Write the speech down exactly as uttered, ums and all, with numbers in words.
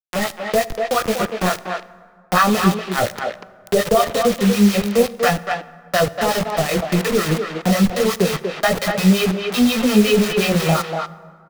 Satisfied, and I'm still that I made even